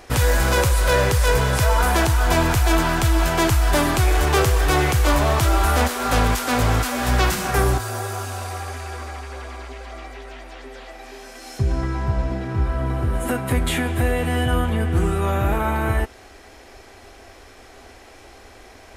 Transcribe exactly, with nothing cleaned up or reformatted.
The picture painted on your blue eyes.